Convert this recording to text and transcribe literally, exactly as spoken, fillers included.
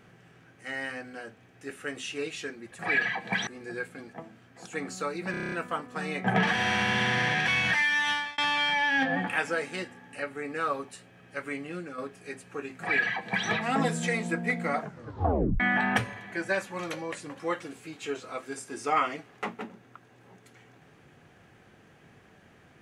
and uh, differentiation between, between the different strings. So even if I'm playing it, as I hit every note, every new note, it's pretty clear. Now let's change the pickup, because that's one of the most important features of this design.